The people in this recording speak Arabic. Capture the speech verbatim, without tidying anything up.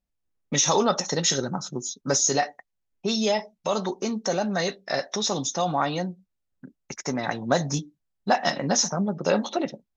مش هقول ما بتحترمش غير مع فلوس، بس لا، هي برضو انت لما يبقى توصل لمستوى معين اجتماعي ومادي، لا الناس هتعاملك بطريقه مختلفه.